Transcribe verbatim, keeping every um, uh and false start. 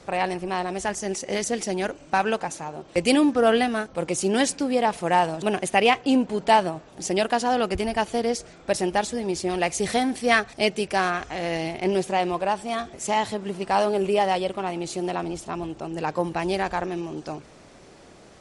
real encima de la mesa es el señor Pablo Casado, que tiene un problema porque si no estuviera aforado, bueno, estaría imputado. El señor Casado lo que tiene que hacer es presentar su dimisión. La exigencia ética eh, en nuestra democracia se ha ejemplificado en el día de ayer con la dimisión de la ministra Montón, de la compañera Carmen Montón.